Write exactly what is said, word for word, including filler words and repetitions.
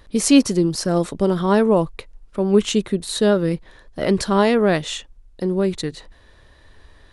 He seated himself upon a high rock, from which he could survey the entire Reche, and waited.